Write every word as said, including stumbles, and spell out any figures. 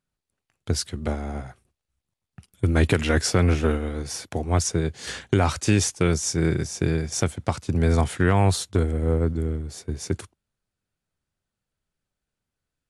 parce que bah Michael Jackson, je, c'est, pour moi, c'est l'artiste, c'est, c'est, ça fait partie de mes influences, de, de, c'est, c'est tout